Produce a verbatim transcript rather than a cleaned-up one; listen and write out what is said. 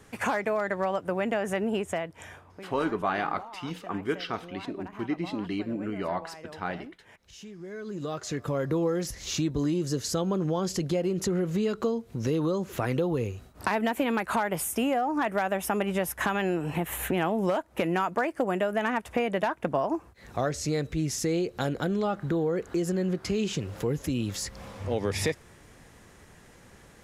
Folge war er aktiv am wirtschaftlichen und politischen Leben New Yorks beteiligt. She rarely locks her car doors. She believes if someone wants to get into her vehicle, they will find a way. I have nothing in my car to steal. I'd rather somebody just come and, if, you know, look and not break a window, then I have to pay a deductible. R C M P say an unlocked door is an invitation for thieves. Over fifty